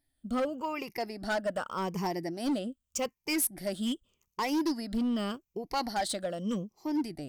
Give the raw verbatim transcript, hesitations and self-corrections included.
ಭೌಗೋಳಿಕ ವಿಭಾಗದ ಆಧಾರದ ಮೇಲೆ ಛತ್ತೀಸ್ಘಹಿ ಐದು ವಿಭಿನ್ನ ಉಪಭಾಷೆಗಳನ್ನು ಹೊಂದಿದೆ.